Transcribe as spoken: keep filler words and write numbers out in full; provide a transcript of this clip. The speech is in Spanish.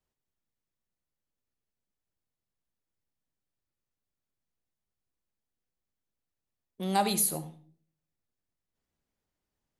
Un aviso.